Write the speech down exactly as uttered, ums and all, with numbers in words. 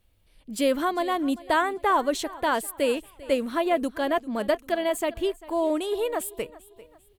जेव्हा मला नितांत आवश्यकता असते तेव्हा या दुकानात मदत करण्यासाठी कोणीही नसते.